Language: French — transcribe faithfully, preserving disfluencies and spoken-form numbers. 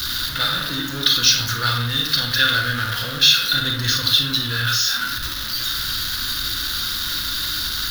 Et autres champs Beauharnais tentèrent la même approche avec des fortunes diverses.